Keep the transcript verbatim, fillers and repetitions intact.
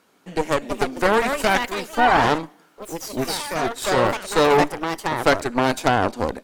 head with the very factory farm, which, which uh, so, so affected my childhood.